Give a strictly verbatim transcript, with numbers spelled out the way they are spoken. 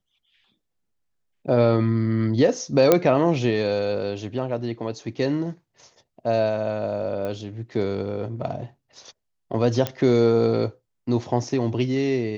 Euh, yes, bah ouais, carrément, j'ai euh, j'ai bien regardé les combats de ce week-end. Euh, j'ai vu que, bah, on va dire que nos Français ont brillé